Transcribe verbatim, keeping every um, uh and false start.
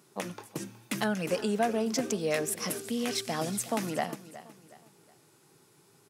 Only the Eva range of deos has pH balance formula.